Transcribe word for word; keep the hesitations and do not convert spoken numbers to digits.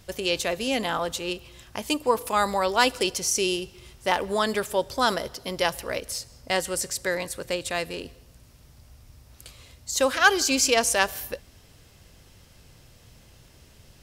with the H I V analogy, I think we're far more likely to see that wonderful plummet in death rates, as was experienced with H I V. So how does U C S F